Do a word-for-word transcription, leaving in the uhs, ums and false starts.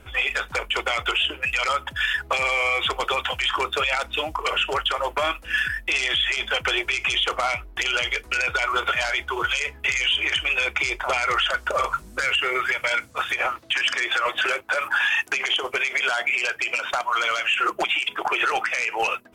ezt a csodálatos nyarat. A Szombat otthon Miskolcon játszunk, a sportcsarnokban, és hétben pedig Békéscsabán tényleg lezárul ez a nyári turné, és, és minden két város, hát a első azért, mert a szívem csücske, hiszen ott születtem, Békéscsabán pedig világ életében számomra legalábbis úgy hívtuk, hogy rockhely volt.